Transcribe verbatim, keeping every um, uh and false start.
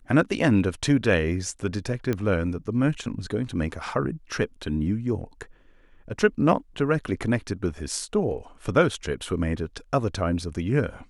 And at the end of two days, the detective learned that the merchant was going to make a hurried trip to New York, a trip not directly connected with his store, for those trips were made at other times of the year.